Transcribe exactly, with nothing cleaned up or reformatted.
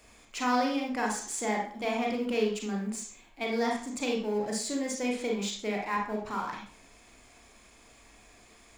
Charlie and Gus said they had engagements and left the table as soon as they finished their apple pie.